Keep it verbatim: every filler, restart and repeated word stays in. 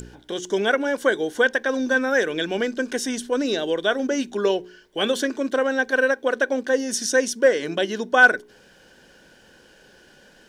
Entonces, con arma de fuego fue atacado un ganadero en el momento en que se disponía a abordar un vehículo cuando se encontraba en la carrera cuarta con calle dieciséis B en Valledupar.